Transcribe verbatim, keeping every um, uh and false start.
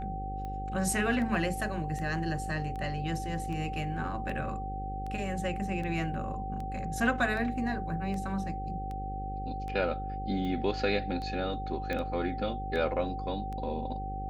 O sea, si algo les molesta, como que se van de la sala y tal. Y yo estoy así de que no, pero quédense, hay que seguir viendo. Como que solo para ver el final, pues no, ya estamos aquí. Claro, y vos habías mencionado tu género favorito, que era rom-com o